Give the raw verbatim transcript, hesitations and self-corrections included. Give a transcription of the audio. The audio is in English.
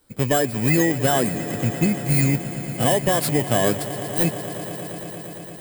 It provides real value, a complete view on all possible cards, and